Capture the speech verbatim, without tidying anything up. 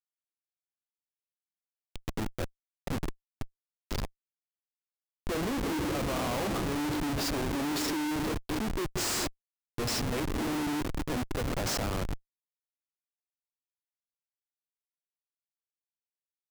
Vermutlich aber auch, wenn ich mich so umsehe, der Typus des Netten und der Fassade.